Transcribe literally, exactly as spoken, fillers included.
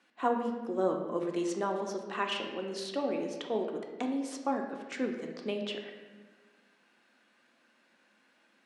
How we glow over these novels of passion when the story is told with any spark of truth and nature.